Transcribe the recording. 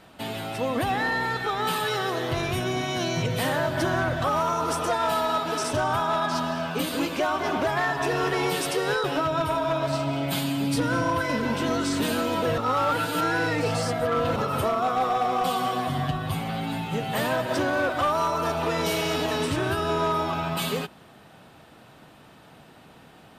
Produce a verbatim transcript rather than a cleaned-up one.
Forever you and me. After all the stop and starts, if we coming back to these two hearts, two angels who will always through the fall. And after all that we've been through,